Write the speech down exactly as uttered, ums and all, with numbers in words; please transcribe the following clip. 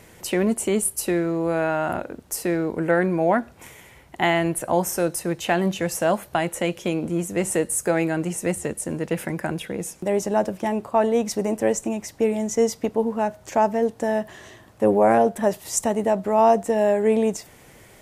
Opportunities to, uh, to learn more and also to challenge yourself by taking these visits, going on these visits in the different countries. There is a lot of young colleagues with interesting experiences, people who have traveled uh, the world, have studied abroad, uh, really